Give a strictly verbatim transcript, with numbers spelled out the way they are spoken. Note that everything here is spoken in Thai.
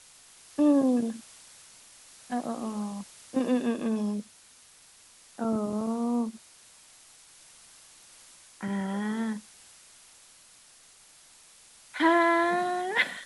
อืม เออ ๆ ๆ อือ ๆ ๆ ๆ อ๋อ อา ฮะ